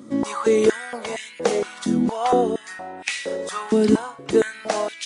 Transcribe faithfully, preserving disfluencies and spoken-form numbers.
你会永远陪着我，做我的更多